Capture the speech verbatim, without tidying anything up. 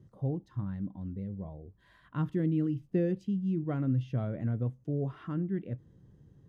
called time on their role. After a nearly thirty-year run on the show and over four hundred episodes,